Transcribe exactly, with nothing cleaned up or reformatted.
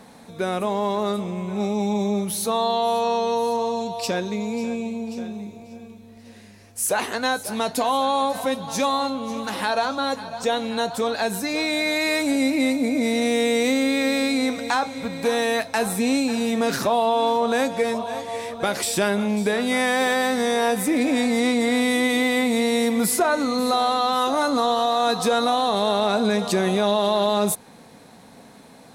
در آن موسی کلیم، صحنت مطاف جان، حرمت جنت العظیم، عبد عظیم خالق بخشنده عظیم، صلی علی جلالک یا